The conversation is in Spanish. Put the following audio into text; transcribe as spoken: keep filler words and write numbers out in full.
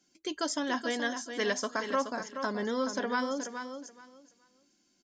Son las venas de las hojas rojas, a menudo observados